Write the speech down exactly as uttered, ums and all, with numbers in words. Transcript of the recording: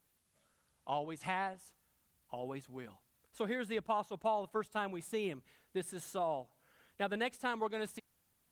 Always has, always will. So here's the Apostle Paul, the first time we see him. This is Saul. Now the next time we're going to see